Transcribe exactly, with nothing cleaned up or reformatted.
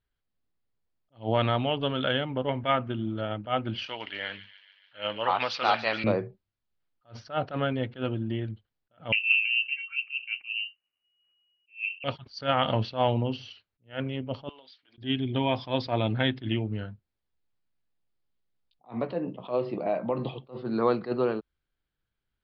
هو انا معظم الايام بروح بعد ال... بعد الشغل يعني. آه، بروح على مثلا الساعة كام من طيب؟ على الساعة تمانية كده بالليل، او باخد ساعة او ساعة ونص، يعني بخلص بالليل اللي هو خلاص على نهاية اليوم يعني. عامة خلاص، يبقى برضه حطها في اللي هو الجدول